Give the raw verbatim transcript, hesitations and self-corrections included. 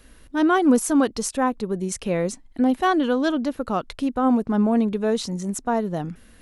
My mind was somewhat distracted with these cares, and I found it a little difficult to keep on with my morning devotions in spite of them.